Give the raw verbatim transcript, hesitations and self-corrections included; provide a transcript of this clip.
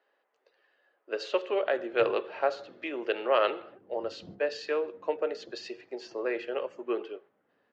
The software I develop has to build and run on a special company-specific installation of Ubuntu.